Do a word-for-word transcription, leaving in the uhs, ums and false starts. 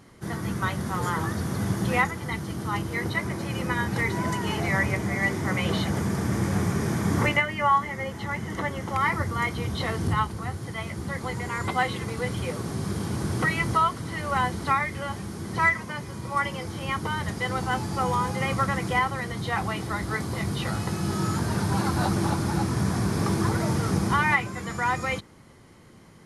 Something might fall out. Do you have a connecting flight here? Check the T V monitors in the gate area for your information. We know you all have any choices when you fly. We're glad you chose Southwest today. It's certainly been our pleasure to be with you. For you folks who uh, started, uh, started with us this morning in Tampa and have been with us so long today, we're going to gather in the jetway for a group picture. All right, from the Broadway